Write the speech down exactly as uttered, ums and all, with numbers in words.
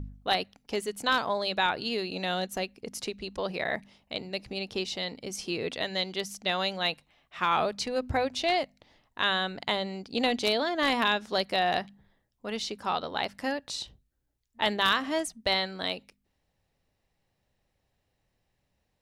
Like, because it's not only about you, you know, it's like it's two people here and the communication is huge. And then just knowing like how to approach it. Um, and, you know, Jayla and I have like a, what is she called? A life coach. And that has been like